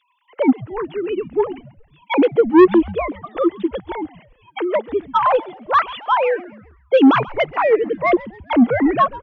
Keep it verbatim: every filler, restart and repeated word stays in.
Unfortunately, the wood, and if the wood is getting close to the fence, and lets his eyes flash fire, they might get tired of the fence and burn it up.